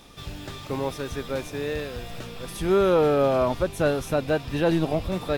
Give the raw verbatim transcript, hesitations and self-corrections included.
Comment ça s'est passé? Si tu veux, euh, en fait ça, ça date déjà d'une rencontre